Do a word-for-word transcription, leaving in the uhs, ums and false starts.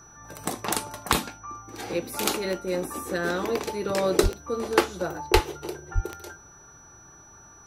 É preciso ter atenção e pedir ao adulto para nos ajudar.